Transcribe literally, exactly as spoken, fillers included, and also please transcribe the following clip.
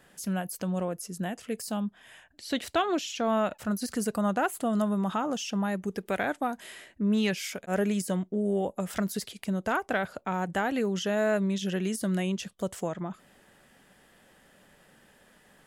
сімнадцятому році з Нетфліксом. Суть в тому, що французьке законодавство воно вимагало, що має бути перерва між релізом у французьких кінотеатрах, а далі вже між релізом на інших платформах.